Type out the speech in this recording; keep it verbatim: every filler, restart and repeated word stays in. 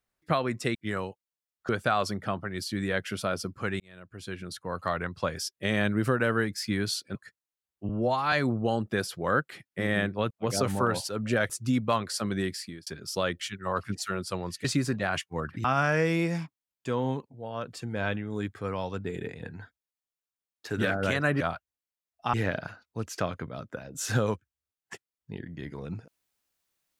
probably take, you know, a thousand companies through the exercise of putting in a precision scorecard in place. And we've heard every excuse. And why won't this work? And let, what's the first object? Debunk some of the excuses. Like, should our concern someone's just use a dashboard? I don't want to manually put all the data in to that. Yeah, can I do that? Yeah, let's talk about that. So you're giggling.